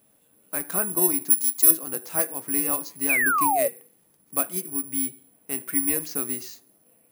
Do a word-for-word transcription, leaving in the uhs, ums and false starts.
I can't go into details on the type of layouts they are looking at, but it would be an premium service.